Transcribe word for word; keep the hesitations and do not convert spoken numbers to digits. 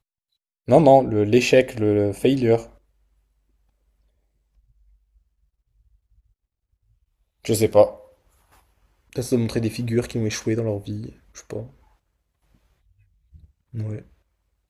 Non, non, le- l'échec, le, le failure. Je sais pas. Peut-être ça doit montrer des figures qui ont échoué dans leur vie. Je sais pas. Ouais.